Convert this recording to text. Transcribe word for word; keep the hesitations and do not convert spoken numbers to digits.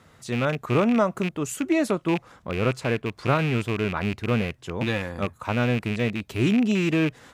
하지만 그런 만큼 또 수비에서도 여러 차례 또 불안 요소를 많이 드러냈죠. 네. 어, 가나는 굉장히 개인기를